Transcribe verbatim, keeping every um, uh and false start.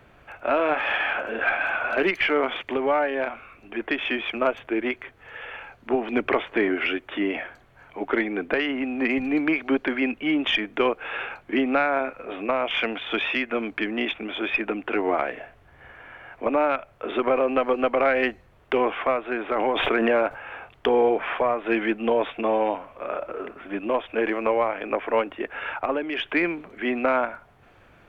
А, рік, що спливає, дві тисячі вісімнадцятий рік, був непростий в житті України. Та й не міг бути він інший, до війна з нашим сусідом, північним сусідом триває. Вона набирає то фази загострення, то фази відносно, відносної рівноваги на фронті. Але між тим війна